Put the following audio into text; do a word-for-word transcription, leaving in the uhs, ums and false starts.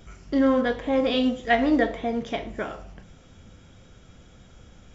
no the pen ink I mean the pen cap drop